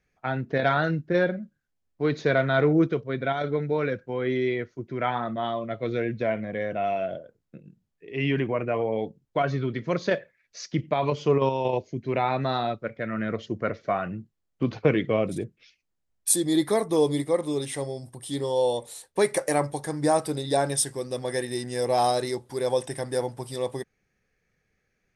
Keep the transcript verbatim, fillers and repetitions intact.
Hunter x Hunter, poi c'era Naruto, poi Dragon Ball e poi Futurama, una cosa del genere era. E io li guardavo quasi tutti. Forse skippavo solo Futurama perché non ero super fan. Tu te lo ricordi? Sì, mi ricordo, mi ricordo, diciamo, un pochino. Poi ca- era un po' cambiato negli anni a seconda magari dei miei orari, oppure a volte cambiava un pochino la programmazione.